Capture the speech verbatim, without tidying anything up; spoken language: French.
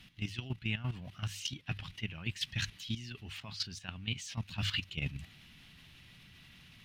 Les Européens vont ainsi apporter leur expertise aux forces armées centrafricaines.